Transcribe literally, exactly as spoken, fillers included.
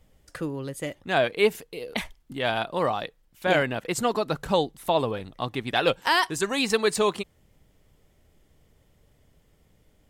cool, is it? No, if... It, yeah, all right. Fair yeah. enough. It's not got the cult following, I'll give you that. Look, uh, there's a reason we're talking...